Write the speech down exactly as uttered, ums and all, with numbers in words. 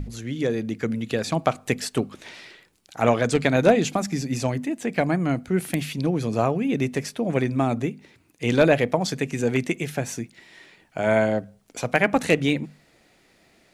aujourd'hui euh, des communications par texto. Alors, Radio-Canada, je pense qu'ils ils ont été quand même un peu fin finaux. Ils ont dit « Ah oui, il y a des textos, on va les demander. » Et là, la réponse était qu'ils avaient été effacés. Euh, ça paraît pas très bien.